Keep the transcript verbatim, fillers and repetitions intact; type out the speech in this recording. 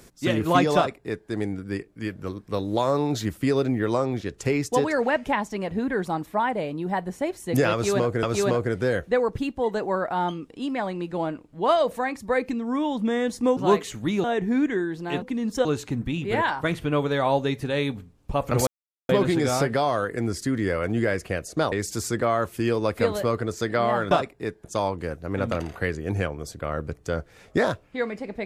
So yeah, you feel lights like up. It, I mean, the, the, the, the lungs, you feel it in your lungs, you taste well, it. Well, we were webcasting at Hooters on Friday, and you had the Safe Stick. Yeah, with I was you smoking, and, I was smoking it there. There were people that were um, emailing me going, whoa, Frank's breaking the rules, man. Smoke looks like real at Hooters. And I'm looking inside. As can be, yeah. But Frank's been over there all day today puffing I'm away. Smoking a cigar. a cigar in the studio, and you guys can't smell it. Taste a cigar, feel like feel I'm it. smoking a cigar, yeah. and like it, it's all good. I mean, not that I'm crazy inhaling the cigar, but uh, yeah. Here, let me take a picture.